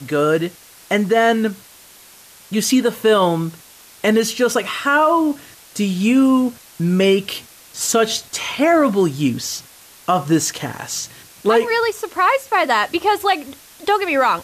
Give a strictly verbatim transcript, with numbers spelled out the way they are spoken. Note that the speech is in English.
good. And then you see the film, and it's just like, how do you make such terrible use of this cast? Like, I'm really surprised by that, because, like, don't get me wrong,